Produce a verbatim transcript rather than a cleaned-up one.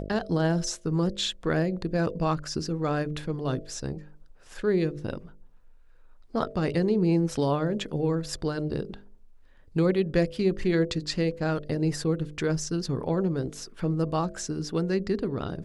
At last the much bragged about boxes arrived from Leipzig, three of them. Not by any means large or splendid. Nor did Becky appear to take out any sort of dresses or ornaments from the boxes when they did arrive.